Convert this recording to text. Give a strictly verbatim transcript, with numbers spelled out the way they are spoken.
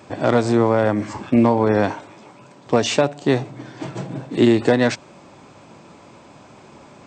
Развиваем новые площадки и, конечно,